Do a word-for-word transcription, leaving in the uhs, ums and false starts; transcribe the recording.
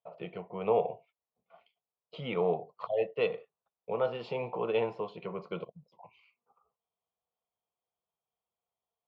っていう曲のキーを変えて、同じ進行で演奏して曲作るとかですか？